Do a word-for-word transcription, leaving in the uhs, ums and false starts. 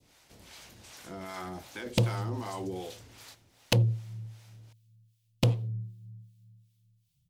Uh, next time I will